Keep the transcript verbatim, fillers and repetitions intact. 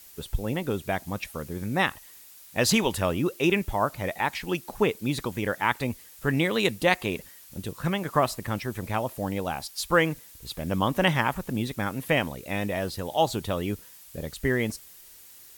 Polina goes back much further than that. As he will tell you, Aidan Park had actually quit musical theater acting for nearly a decade until coming across the country from California last spring to spend a month and a half with the Music Mountain family. And as he'll also tell you, that experience